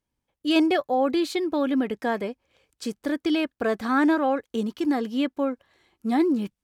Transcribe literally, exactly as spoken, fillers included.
എൻറെ ഓഡിഷൻ പോലും എടുക്കാതെ ചിത്രത്തിലെ പ്രധാന റോൾ എനിക്ക് നൽകിയപ്പോൾ ഞാൻ ഞെട്ടി.